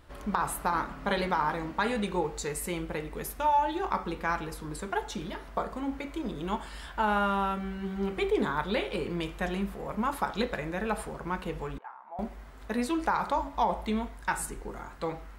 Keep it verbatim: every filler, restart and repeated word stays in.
Basta prelevare un paio di gocce sempre di questo olio, applicarle sulle sopracciglia, poi con un pettinino um, pettinarle e metterle in forma, farle prendere la forma che vogliamo. Risultato ottimo, assicurato.